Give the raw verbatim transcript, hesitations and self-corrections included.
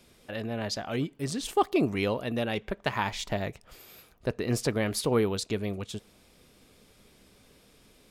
And then I said, Are you, is this fucking real? And then I picked the hashtag that the Instagram story was giving, which is